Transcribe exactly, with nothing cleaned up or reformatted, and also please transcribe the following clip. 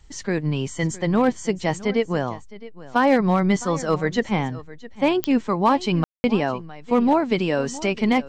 scrutiny since the North suggested it will fire more missiles over Japan. Thank you for watching my video. For more videos, stay connected.